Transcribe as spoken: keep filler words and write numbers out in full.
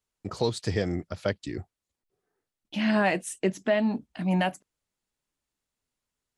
close to him affect you? Yeah, it's it's been, I mean, that's